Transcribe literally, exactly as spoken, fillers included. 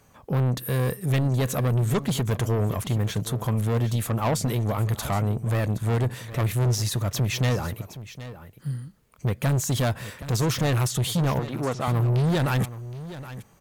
Und äh, wenn jetzt aber eine wirkliche Bedrohung auf die Menschen zukommen würde, die von außen irgendwo angetragen werden würde, glaube ich, würden sie sich sogar ziemlich schnell einigen. Mhm. Ich bin mir ganz sicher, dass so schnell hast du China und die U S A noch nie an einem